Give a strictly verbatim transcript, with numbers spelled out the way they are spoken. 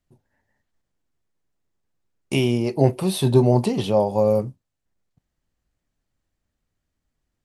Et on peut se demander, genre, euh,